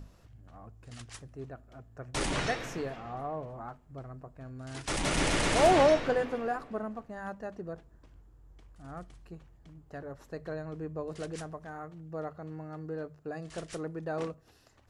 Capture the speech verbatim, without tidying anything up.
Oke, nampaknya tidak terdeteksi ya. Oh, Akbar nampaknya mah. Oh, kelihatan oleh Akbar nampaknya. Hati-hati Bar. Oke, cari obstacle yang lebih bagus lagi. Nampaknya Akbar akan mengambil flanker terlebih dahulu.